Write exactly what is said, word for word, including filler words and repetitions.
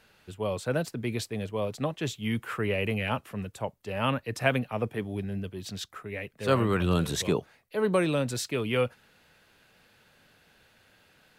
as well. So that's the biggest thing as well. It's not just you creating out from the top down. It's having other people within the business create their own. So everybody learns a skill. Everybody learns a skill. You're